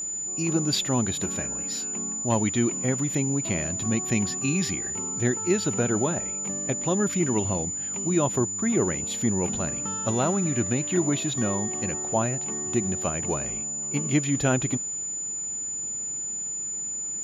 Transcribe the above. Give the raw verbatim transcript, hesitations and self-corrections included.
even the strongest of families. While we do everything we can to make things easier, there is a better way. At Plummer Funeral Home, we offer pre-arranged funeral planning, allowing you to make your wishes known in a quiet, dignified way. It gives you time to